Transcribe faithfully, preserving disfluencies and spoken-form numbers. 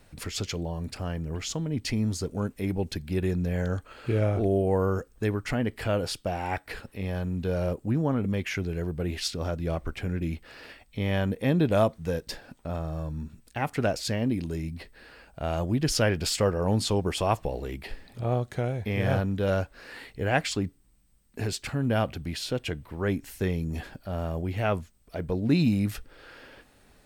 for such a long time. There were so many teams that weren't able to get in there, yeah. or they were trying to cut us back, and uh, we wanted to make sure that everybody still had the opportunity, and ended up that um, after that Sandy League, uh, we decided to start our own sober softball league. Okay. And yeah. uh, it actually has turned out to be such a great thing. Uh, we have, I believe,